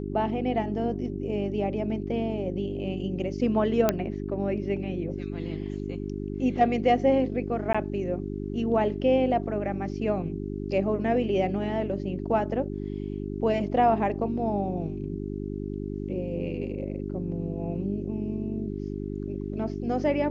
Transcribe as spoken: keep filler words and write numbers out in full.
va generando eh, diariamente di, eh, ingresos, simoleones, como dicen ellos. Simoleones, sí. Y también te haces rico rápido. Igual que la programación, que es una habilidad nueva de los Sims cuatro, puedes trabajar como, eh, como un, un no, no sería